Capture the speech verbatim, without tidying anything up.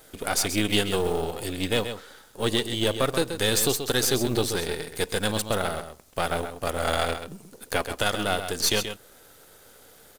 a seguir viendo el video. Oye, y aparte de estos tres segundos de, que tenemos para, para, para captar la atención,